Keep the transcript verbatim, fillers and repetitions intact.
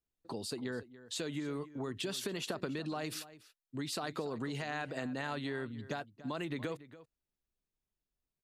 that you're, so you were just finished up a midlife recycle, a rehab, and now you're, you've got money to go